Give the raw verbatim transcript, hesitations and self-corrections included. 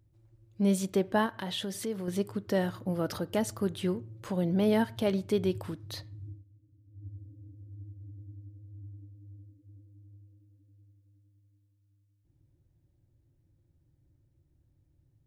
N'hésitez pas à chausser vos écouteurs ou votre casque audio pour une meilleure qualité d'écoute.